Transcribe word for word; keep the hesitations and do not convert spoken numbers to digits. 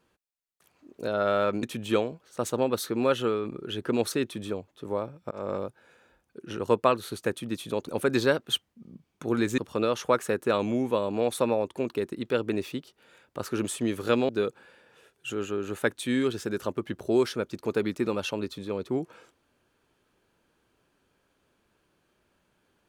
Hem, étudiant, sincèrement parce que moi je j'ai commencé étudiant, tu vois? Heu, je reparle de ce statut d'étudiante. En fait déjà j pour les entrepreneurs, je crois que ça a été un move à un moment sans m'en rendre compte qui a été hyper bénéfique parce que je me suis mis vraiment de je je je facture, j'essaie d'être un peu plus pro, je fais ma petite comptabilité dans ma chambre d'étudiant et tout.